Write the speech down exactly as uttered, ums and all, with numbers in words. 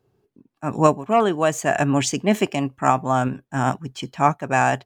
uh, what probably was a, a more significant problem, uh, which you talk about,